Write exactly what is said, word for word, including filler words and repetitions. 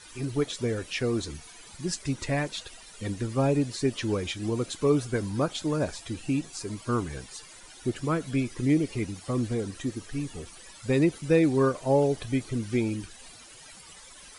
in which they are chosen. This detached and divided situation will expose them much less to heats and ferments, which might be communicated from them to the people, than if they were all to be convened